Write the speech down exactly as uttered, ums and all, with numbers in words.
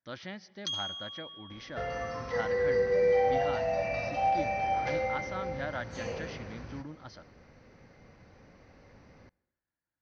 तशेंच ते भारताच्या ओडिशा, झारखंड, बिहार, सिक्कीम आनी आसाम ह्या राज्यांच्या शिमेक जोडून आसात.